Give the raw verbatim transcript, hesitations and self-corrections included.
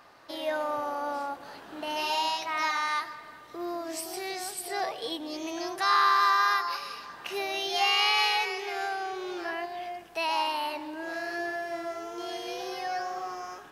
내가 웃을 수 있는 건 그의 눈물 때문이요.